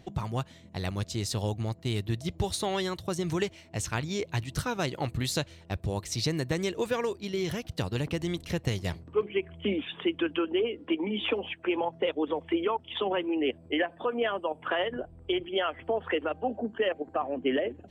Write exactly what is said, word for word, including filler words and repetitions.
par mois. La moitié sera augmentée de dix pour cent et un troisième volet sera lié à du travail en plus. Pour Oxygène, Daniel Overlo, il est recteur de l'Académie de Créteil. L'objectif, c'est de donner des missions supplémentaires aux enseignants qui sont rémunérés. Et la première d'entre elles, eh bien, je pense qu'elle va beaucoup plaire aux parents d'élèves.